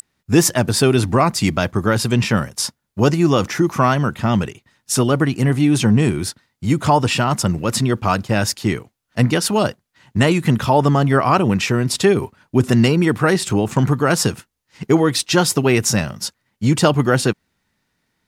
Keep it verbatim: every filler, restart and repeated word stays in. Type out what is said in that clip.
This episode is brought to you by Progressive Insurance. Whether you love true crime or comedy, celebrity interviews or news, you call the shots on what's in your podcast queue. And guess what? Now you can call them on your auto insurance too with the Name Your Price tool from Progressive. It works just the way it sounds. You tell Progressive.